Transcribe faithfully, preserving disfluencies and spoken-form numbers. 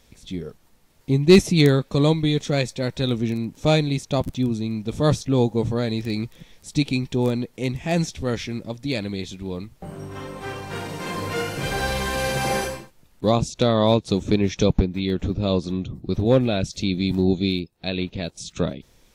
next year. In this year, Columbia TriStar Television finally stopped using the first logo for anything, sticking to an enhanced version of the animated one. Ross Star also finished up in the year two thousand with one last T V movie, Alley Cat Strike.